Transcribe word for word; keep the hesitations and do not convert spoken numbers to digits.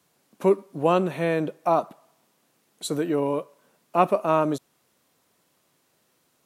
Put one hand up so that your upper arm is